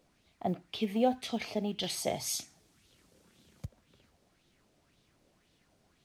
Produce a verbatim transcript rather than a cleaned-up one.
yn cuddio twll yn ei drysys.